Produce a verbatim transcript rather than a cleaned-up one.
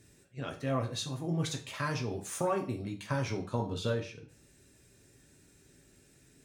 you know, dare I, sort of almost a casual, frighteningly casual conversation.